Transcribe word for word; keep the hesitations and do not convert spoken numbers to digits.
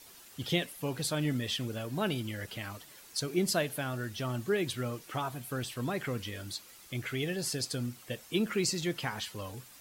You can't focus on your mission without money in your account, so Insight founder John Briggs wrote Profit First for Micro Gyms and created a system that increases your cash flow,